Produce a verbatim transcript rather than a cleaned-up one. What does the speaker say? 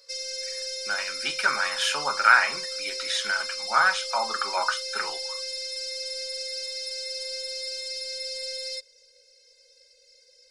Nei in wike mei in soad rein wie it dy sneontemoarns aldergelokst droech.